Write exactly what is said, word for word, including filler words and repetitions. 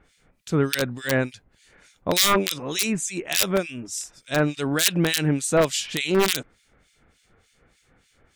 to the Red Brand, along with Lacey Evans and the Red Man himself, Shane.